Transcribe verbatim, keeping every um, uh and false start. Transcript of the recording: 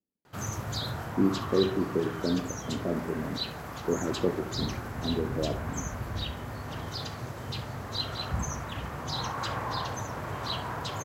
Each faces their strength and temperament, their hypothesis and their corruption.